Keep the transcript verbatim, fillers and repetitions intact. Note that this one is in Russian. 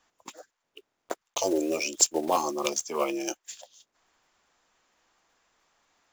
камень ножницы бумага на раздевание